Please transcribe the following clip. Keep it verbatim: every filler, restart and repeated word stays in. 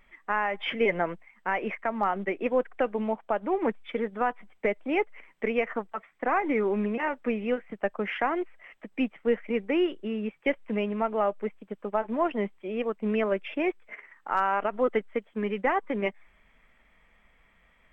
а, членам а, их команды. И вот кто бы мог подумать, через двадцать пять лет, приехав в Австралию, у меня появился такой шанс вступить в их ряды, и, естественно, я не могла упустить эту возможность, и вот имела честь а, работать с этими ребятами.